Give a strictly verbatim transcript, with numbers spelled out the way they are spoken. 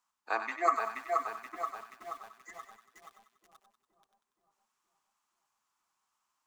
Ben biliyorum, ben biliyorum, ben biliyorum, ben biliyorum, ben biliyorum.